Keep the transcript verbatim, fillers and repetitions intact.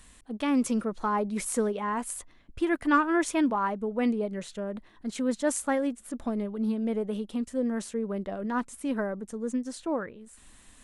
Again, Tink replied, "You silly ass." Peter could not understand why, but Wendy understood, and she was just slightly disappointed when he admitted that he came to the nursery window not to see her, but to listen to stories.